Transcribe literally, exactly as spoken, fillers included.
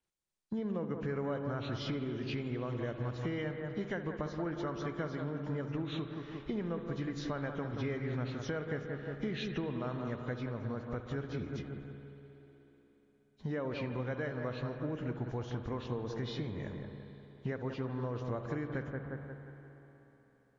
немного прервать нашу серию изучения Евангелия от Матфея и как бы позволить вам слегка заглянуть мне в душу и немного поделиться с вами о том, где я вижу нашу церковь и что нам необходимо вновь подтвердить. Я очень благодарен вашему отклику после прошлого воскресенья. Я получил множество открыток,